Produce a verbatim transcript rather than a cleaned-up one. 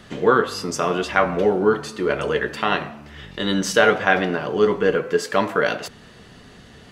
worse, since I'll just have more work to do at a later time. And instead of having that little bit of discomfort at the